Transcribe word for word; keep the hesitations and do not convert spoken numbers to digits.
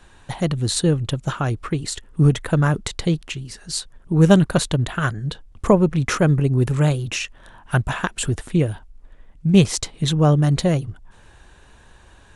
the head of a servant of the high priest who had come out to take Jesus, with unaccustomed hand, probably trembling with rage and perhaps with fear, missed his well-meant aim.